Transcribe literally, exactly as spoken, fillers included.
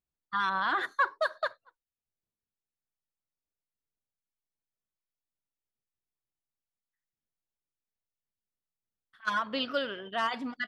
हाँ। हाँ बिल्कुल, राजमा